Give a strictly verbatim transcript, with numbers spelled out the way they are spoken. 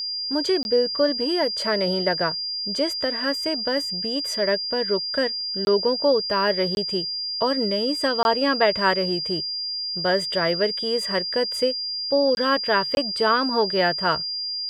मुझे बिल्कुल भी अच्छा नहीं लगा जिस तरह से बस बीच सड़क पर रुककर लोगों को उतार रही थी और नई सवारियां बैठा रही थी। बस ड्राइवर की इस हरकत से पूरा ट्रैफिक जाम हो गया था।